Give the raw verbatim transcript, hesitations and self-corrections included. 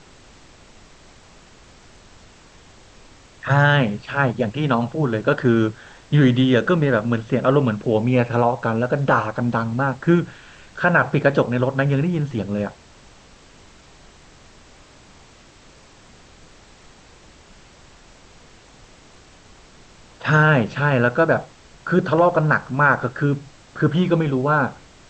ใช่ใช่อย่างที่น้องพูดเลยก็คืออยู่ดีๆอะก็มีแบบเหมือนเสียงอารมณ์เหมือนผัวเมียทะเลาะกันแล้วก็ด่ากันดังมากคือขนาดปิดกระจกในรถนะยังได้ยินเสียงเลยอ่ะใช่ใช่แล้วก็แบบคือทะเลาะกันหนักมากก็คือคือพี่ก็ไม่รู้ว่า